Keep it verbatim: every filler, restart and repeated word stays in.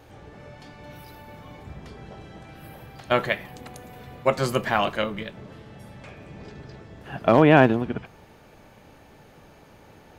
Okay. What does the Palico get? Oh yeah, I didn't look at the...